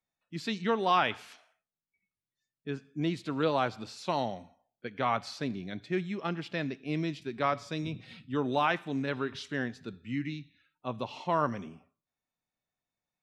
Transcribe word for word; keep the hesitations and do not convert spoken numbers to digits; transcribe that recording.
You see, your life is, needs to realize the song that God's singing. Until you understand the image that God's singing, your life will never experience the beauty of the harmony